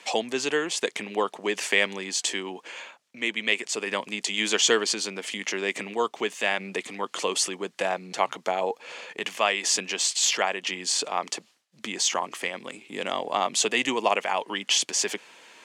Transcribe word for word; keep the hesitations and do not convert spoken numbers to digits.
home visitors that can work with families to maybe make it so they don't need to use their services in the future. They can work with them. They can work closely with them, talk about advice and just strategies um, to be a strong family, you know. Um, so they do a lot of outreach specific